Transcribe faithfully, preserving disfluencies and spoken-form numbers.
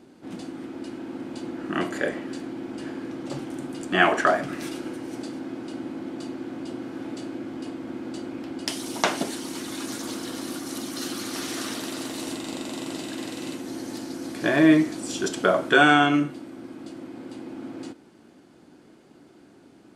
Okay. Now we'll try it. Okay, it's just about done.